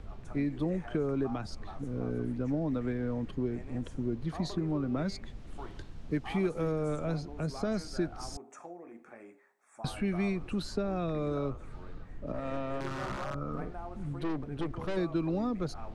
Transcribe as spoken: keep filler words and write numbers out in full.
Et donc euh, les masques. Euh, évidemment, on avait, on trouvait, on trouvait difficilement les masques. Et puis euh, à, à ça, c'est suivi tout ça euh, euh, de, de près et de loin parce que